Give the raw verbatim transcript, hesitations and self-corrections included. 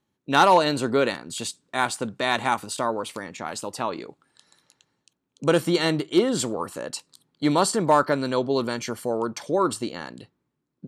Not all ends are good ends. Just ask the bad half of the Star Wars franchise. They'll tell you. But if the end is worth it, you must embark on the noble adventure forward towards the end.